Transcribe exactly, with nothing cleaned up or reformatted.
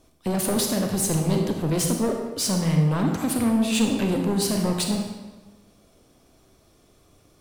Og jeg er forstander på Salamentet på Vesterbro, som er en non-profit organisation, der hjælper udsatte voksne.